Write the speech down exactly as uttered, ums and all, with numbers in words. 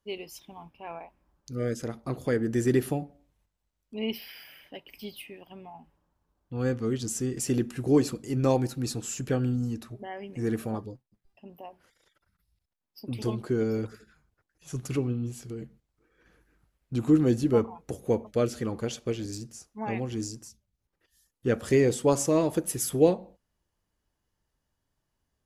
C'est le Sri Lanka, ouais. Ouais, ça a l'air incroyable. Il y a des éléphants. Mais pff, la altitude, vraiment. Ouais, bah oui, je sais. C'est les plus gros, ils sont énormes et tout, mais ils sont super mimi et tout. Bah oui, mais Les comme éléphants d'hab. là-bas. Comme d'hab. Ils sont toujours Donc, mimi. euh, ils sont toujours mimi, c'est vrai. Du coup, je me dis, bah, Marrant. pourquoi pas le Sri Lanka? Je sais pas, j'hésite. Ouais. Vraiment, j'hésite. Et après, euh, soit ça, en fait, c'est soit